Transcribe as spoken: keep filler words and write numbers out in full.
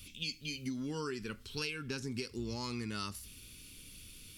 you, you, you worry that a player doesn't get long enough